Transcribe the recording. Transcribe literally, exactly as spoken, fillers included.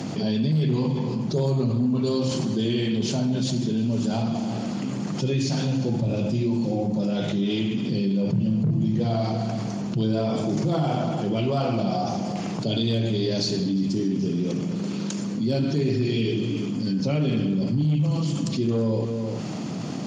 a enero todos los números de los años y tenemos ya tres años comparativos como para que eh, la opinión pública pueda juzgar, evaluar la tarea que hace el Ministerio del Interior. Y antes de entrar en los mismos, quiero